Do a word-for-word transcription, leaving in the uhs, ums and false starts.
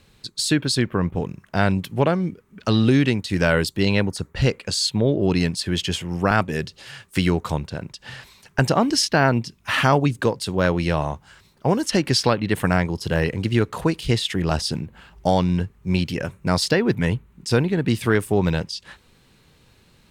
Super, super important. And what I'm alluding to there is being able to pick a small audience who is just rabid for your content. And to understand how we've got to where we are, I want to take a slightly different angle today and give you a quick history lesson on media. Now, stay with me. It's only going to be three or four minutes.